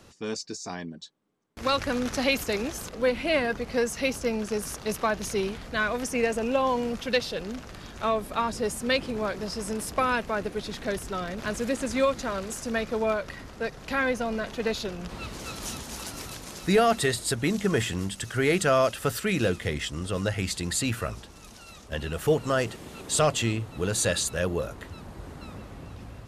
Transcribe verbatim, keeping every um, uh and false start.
First assignment. Welcome to Hastings. We're here because Hastings is, is by the sea. Now, obviously, there's a long tradition of artists making work that is inspired by the British coastline. And so this is your chance to make a work that carries on that tradition. The artists have been commissioned to create art for three locations on the Hastings seafront. And in a fortnight, Saatchi will assess their work.